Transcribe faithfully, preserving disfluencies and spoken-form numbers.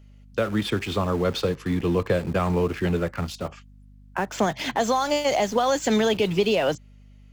that research is on our website for you to look at and download if you're into that kind of stuff. Excellent. As long as, as well as some really good videos.